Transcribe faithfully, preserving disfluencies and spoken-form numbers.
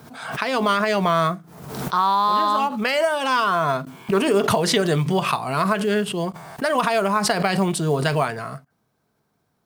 还有吗？还有吗？哦，我就说没了啦，我就有个口气有点不好，然后他就会说，那如果还有的话，下礼拜通知我再过来拿。